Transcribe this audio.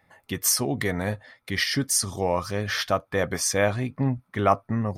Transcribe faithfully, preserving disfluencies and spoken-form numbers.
gezogene Geschützrohre statt der bisherigen glatten